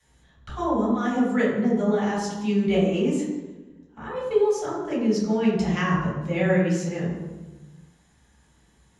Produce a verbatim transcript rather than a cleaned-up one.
poem I have written in the last few days. I feel something is going to happen very soon.